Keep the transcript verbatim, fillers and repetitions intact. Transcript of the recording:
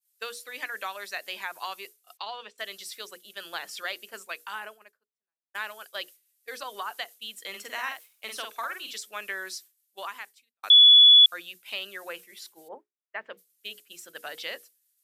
those three hundred dollars that they have all, all of a sudden just feels like even less, right? Because like, oh, I don't want to cook. I don't want like, there's a lot that feeds into, into that. that. And so part of me just wonders, well, I have two thoughts. Are you paying your way through school? That's a big piece of the budget.